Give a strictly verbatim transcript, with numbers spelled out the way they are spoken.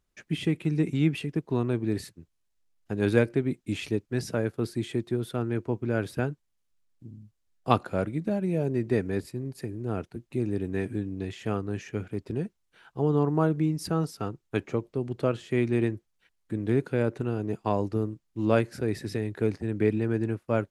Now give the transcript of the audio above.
bir şekilde iyi bir şekilde kullanabilirsin. Hani özellikle bir işletme sayfası işletiyorsan ve popülersen akar gider yani demesin senin artık gelirine, ününe, şanına, şöhretine. Ama normal bir insansan ve çok da bu tarz şeylerin gündelik hayatına hani aldığın like sayısı senin kaliteni belirlemediğini fark